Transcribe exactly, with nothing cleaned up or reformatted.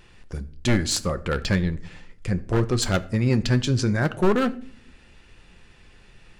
The deuce, thought D'Artagnan. Can Porthos have any intentions in that quarter?